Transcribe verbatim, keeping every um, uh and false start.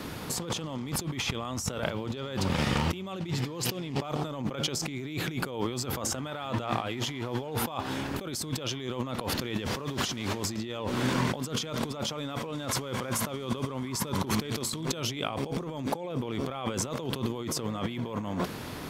osvedčenom Mitsubishi Lancer Evo deväť. Tí mali byť dôstojným partnerom pre českých rýchlíkov Josefa Semeráda a Jiřího Wolfa, ktorí súťažili rovnako v triede produkčných vozidiel. Od začiatku začali naplňať svoje predstavy o dobrom výsledku v tejto súťaži a po prvom kole boli práve za touto dvojicou na výbornom.